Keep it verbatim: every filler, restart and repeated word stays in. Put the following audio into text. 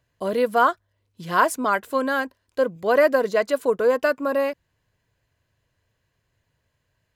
अरे व्वा! ह्या स्मार्टफोनांत तर बऱ्या दर्ज्याचे फोटो येतात मरे.